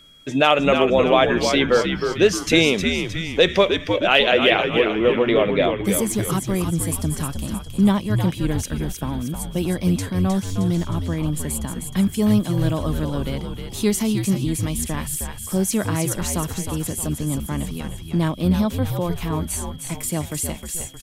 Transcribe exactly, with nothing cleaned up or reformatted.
is not a number one wide receiver. This team, they put, they put I, I, yeah, where, where do you want to go? This is your operating system talking, not your computers or your phones, but your internal human operating system. I'm feeling a little overloaded. Here's how you can ease my stress. Close your eyes or softly gaze at something in front of you. Now inhale for four counts, exhale for six.